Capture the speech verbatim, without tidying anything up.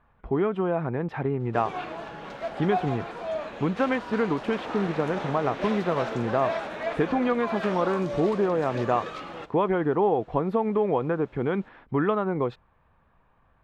보여줘야 하는 자리입니다. 김혜숙님, 문자메시지를 노출시킨 기자는 정말 나쁜 기자 같습니다. 대통령의 사생활은 보호되어야 합니다. 그와 별개로 권성동 원내대표는 물러나는 것이